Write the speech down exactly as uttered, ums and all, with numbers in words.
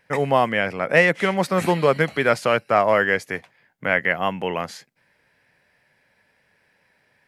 umamia sillä. Ei ole kyllä musta tuntuu, että nyt pitäisi soittaa oikeasti melkein ambulanssi.